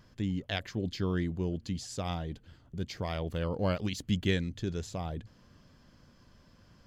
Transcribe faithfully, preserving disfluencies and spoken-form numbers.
the actual jury will decide the trial there, or at least begin to decide.